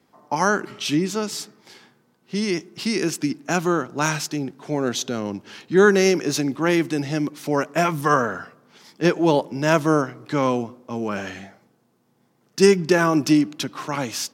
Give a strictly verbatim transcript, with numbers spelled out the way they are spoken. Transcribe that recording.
Our Jesus, he, he is the everlasting cornerstone. Your name is engraved in him forever. It will never go away. Dig down deep to Christ